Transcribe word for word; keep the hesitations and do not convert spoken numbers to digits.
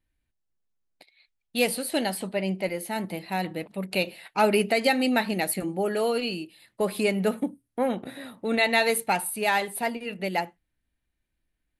Y eso suena súper interesante, Halber, porque ahorita ya mi imaginación voló y cogiendo una nave espacial, salir de la